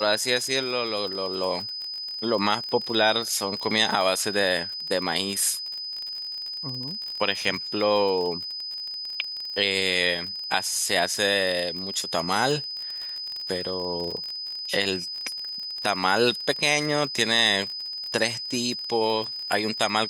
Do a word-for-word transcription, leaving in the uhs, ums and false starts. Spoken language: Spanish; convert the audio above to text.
por así decirlo, lo, lo, lo, lo más popular son comidas a base de, de maíz. Ujú. Por ejemplo, eh, ha- se hace mucho tamal, pero el tamal pequeño tiene tres tipos. Hay un tamal